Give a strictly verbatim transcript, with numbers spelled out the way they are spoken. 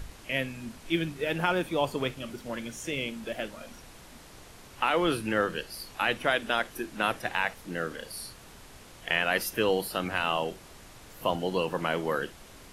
And even and how did it feel also waking up this morning and seeing the headlines? I was nervous. I tried not to not to act nervous, and I still somehow fumbled over my word.